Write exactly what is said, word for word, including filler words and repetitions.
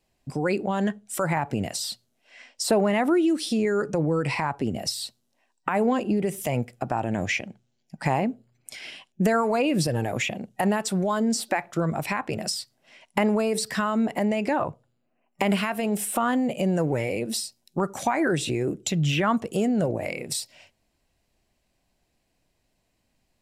Great one for happiness. So whenever you hear the word happiness, I want you to think about an ocean, okay? There are waves in an ocean, and that's one spectrum of happiness. And waves come and they go. And having fun in the waves requires you to jump in the waves.